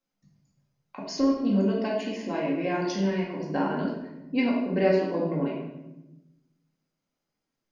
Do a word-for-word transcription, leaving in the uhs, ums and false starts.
Absolutní hodnota čísla je vyjádřena jako vzdálenost jeho obrazu od nuly.